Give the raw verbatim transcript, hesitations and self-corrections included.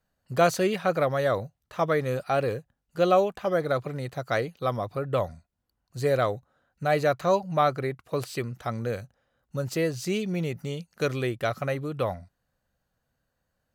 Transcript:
गासै हाग्रामायाव थाबायनो आरो गोलाव थाबायग्राफोरनि थाखाय लामाफोर दं, जेराव नायजाथाव मार्गारेट फल्ससिम थांनो मोनसे जि मिनिटनि गोरलै गाखोनायबो दं।